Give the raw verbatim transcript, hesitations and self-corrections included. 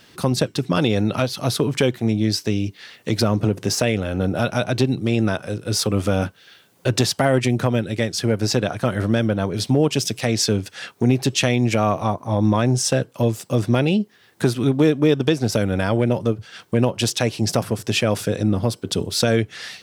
concept of money. And I, I sort of jokingly used the example of the sailing, and I, I didn't mean that as, as sort of a, a disparaging comment against whoever said it. I can't even remember now. It was more just a case of we need to change our, our, our mindset of, of money, because we're, we're the business owner now. We're not the we're not just taking stuff off the shelf in the hospital. So